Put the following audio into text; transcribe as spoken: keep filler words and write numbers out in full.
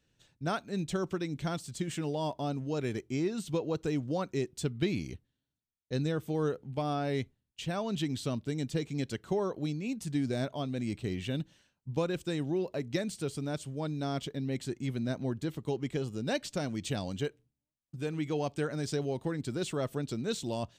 not interpreting constitutional law on what it is, but what they want it to be. And therefore, by challenging something and taking it to court, we need to do that on many occasions. But if they rule against us, and that's one notch and makes it even that more difficult, because the next time we challenge it, then we go up there and they say, well, according to this reference and this law,